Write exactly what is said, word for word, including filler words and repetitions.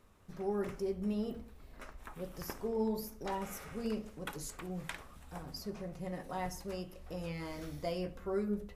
board did meet with the schools last week, with the school uh, superintendent last week, and they approved